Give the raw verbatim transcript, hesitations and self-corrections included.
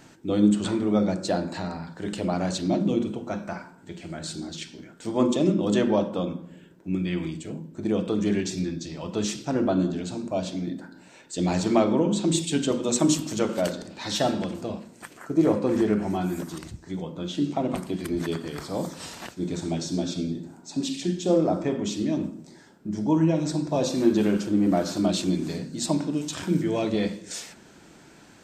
너희는 조상들과 같지 않다 그렇게 말하지만 너희도 똑같다 이렇게 말씀하시고요. 두 번째는 어제 보았던 본문 내용이죠. 그들이 어떤 죄를 짓는지 어떤 심판을 받는지를 선포하십니다. 이제 마지막으로 삼십칠 절부터 삼십구 절까지 다시 한 번 더 그들이 어떤 죄를 범하는지 그리고 어떤 심판을 받게 되는지에 대해서 주님께서 말씀하십니다. 삼십칠 절 앞에 보시면 누구를 향해 선포하시는지를 주님이 말씀하시는데 이 선포도 참 묘하게